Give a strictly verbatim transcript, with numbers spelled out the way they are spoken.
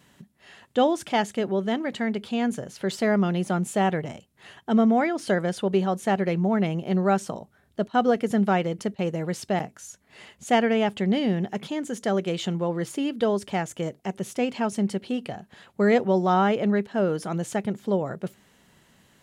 Dole's casket will then return to Kansas for ceremonies on Saturday. A memorial service will be held Saturday morning in Russell. The public is invited to pay their respects. Saturday afternoon, a Kansas delegation will receive Dole's casket at the State House in Topeka, where it will lie and repose on the second floor before